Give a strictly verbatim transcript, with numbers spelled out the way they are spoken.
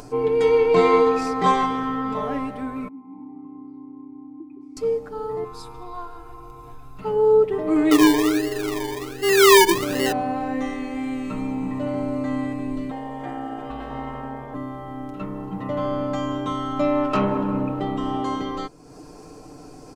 sees my dream. Seagulls fly, oh, to breathe, fly.